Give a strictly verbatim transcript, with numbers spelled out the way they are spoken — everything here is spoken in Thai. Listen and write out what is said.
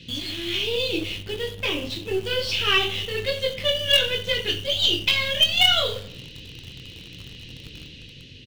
ใช่ก็จะแต่งชุดเป็นเจ้าชายแล้วก็จะขึ้นเรือมาเจอกับเจ้าหญิงแอเรียล